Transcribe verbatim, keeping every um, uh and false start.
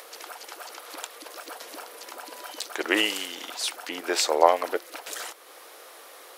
Could we speed this along a bit?